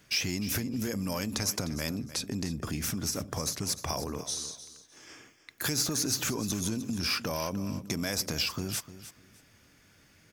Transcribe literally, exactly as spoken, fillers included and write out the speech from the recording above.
Geschehen finden wir im Neuen Testament in den Briefen des Apostels Paulus. Christus ist für unsere Sünden gestorben, gemäß der Schrift.